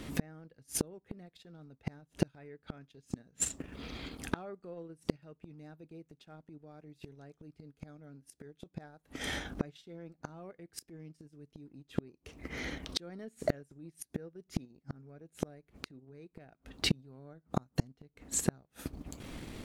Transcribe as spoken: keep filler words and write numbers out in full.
found a soul connection on the path to higher consciousness. Our goal is to help you navigate the choppy waters you're likely to encounter on the spiritual path by sharing our experiences with you each week. Join us as we spill the tea on what it's like to wake up to your authentic self.